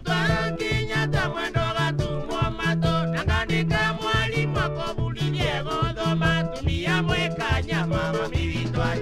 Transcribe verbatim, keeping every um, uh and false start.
Twakinyata mwendo gatumwo mato nakanika mwalimu akobulilye godoma tumia mwekanya mama mibitwa